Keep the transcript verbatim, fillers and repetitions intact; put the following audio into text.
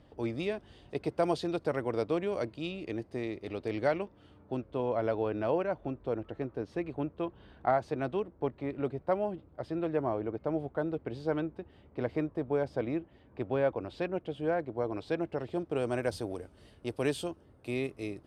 Hoy día es que estamos haciendo este recordatorio aquí en este, el Hotel Galo, junto a la gobernadora, junto a nuestra gente del S E C y junto a Senatur, porque lo que estamos haciendo el llamado y lo que estamos buscando es precisamente que la gente pueda salir, que pueda conocer nuestra ciudad, que pueda conocer nuestra región, pero de manera segura. Y es por eso que eh,